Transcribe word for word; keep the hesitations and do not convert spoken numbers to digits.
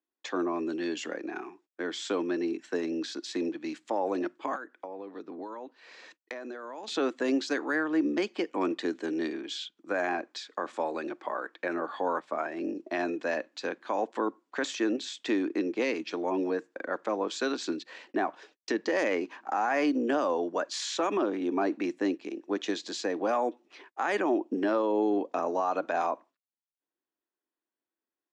turn on the news right now. There's so many things that seem to be falling apart all over the world. And there are also things that rarely make it onto the news that are falling apart and are horrifying, and that uh, call for Christians to engage along with our fellow citizens. Now, today, I know what some of you might be thinking, which is to say, well, I don't know a lot about